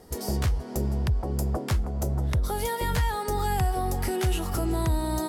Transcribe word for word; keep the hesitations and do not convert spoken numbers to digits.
Reviens, viens vers mon rêve avant que le jour commence.